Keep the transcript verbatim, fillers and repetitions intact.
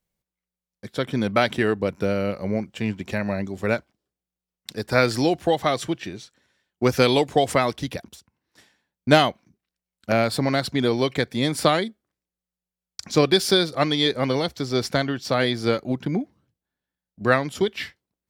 It's tucked in the back here, but uh, I won't change the camera angle for that. It has low-profile switches with a low-profile keycaps. Now, uh, someone asked me to look at the inside. So this is on the on the left is a standard size uh, Utemu brown switch.